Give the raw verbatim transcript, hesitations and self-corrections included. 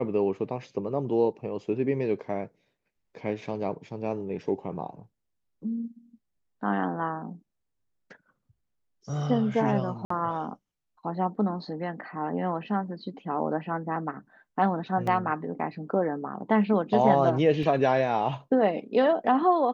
不得我说当时怎么那么多朋友随随便便就开开商家商家的那个收款码了。嗯，当然啦，啊，现是这在的样的。话好像不能随便开了，因为我上次去调我的商家码，发现我的商家嗯，码被改成个人码了，但是我之前哦，你的也是商家呀？对，因为然后我